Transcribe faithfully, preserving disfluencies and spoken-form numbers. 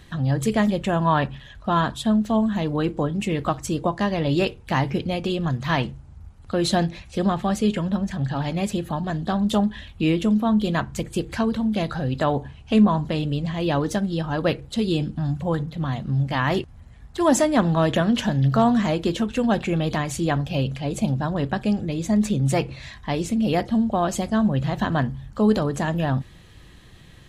朋友之間嘅障礙，佢話雙方係會本住各自國家嘅利益解決呢啲問題。據信，小馬科斯總統尋求喺呢次訪問當中與中方建立直接溝通嘅渠道，希望避免喺有爭議海域出現誤判同埋誤解。中國新任外長秦剛喺結束中國駐美大使任期啟程返回北京履新前夕，喺星期一通過社交媒體發文，高度讚揚